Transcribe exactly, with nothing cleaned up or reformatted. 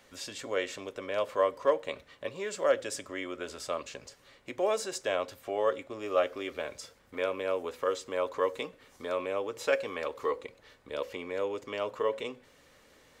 the situation with the male frog croaking, and here's where I disagree with his assumptions. He boils this down to four equally likely events. Male-male with first male croaking, male-male with second male croaking, male-female with male croaking,